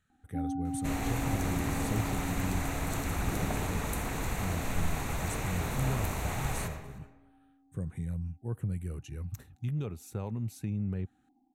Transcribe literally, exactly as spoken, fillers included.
Check out his website. Check out his social media. From him. Where can they go, Jim? You can go to seldom seen maple